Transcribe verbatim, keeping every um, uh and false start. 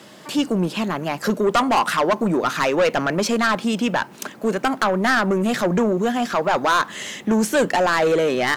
ที่กูมีแค่นั้นไงคือกูต้องบอกเขาว่ากูอยู่กับใครเว้ยแต่มันไม่ใช่หน้าที่ที่แบบกูจะต้องเอาหน้ามึงให้เขาดูเพื่อให้เขาแบบว่ารู้สึกอะไรอะไรอย่างเงี้ย